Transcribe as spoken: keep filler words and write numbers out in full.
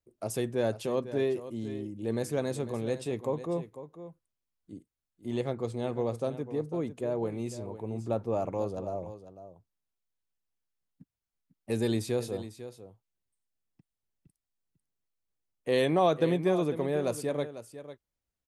aceite de achote y le mezclan eso con leche de coco y, y le dejan cocinar por bastante tiempo y queda buenísimo con un plato de arroz al lado. Es delicioso. Eh, no, también tiene otros de comida de la sierra